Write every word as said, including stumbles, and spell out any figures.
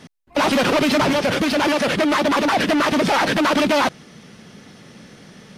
我必须把钥匙，必须把钥匙，跟拿着拿着拿着拿着的事，跟拿着的事。